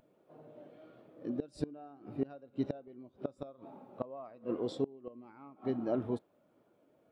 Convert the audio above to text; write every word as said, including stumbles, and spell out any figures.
درسنا في هذا الكتاب المختصر قواعد الأصول ومعاقد الفصول.